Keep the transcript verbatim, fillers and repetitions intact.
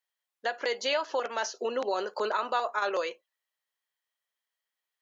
La preĝejo formas unuon kun ambaŭ aloj.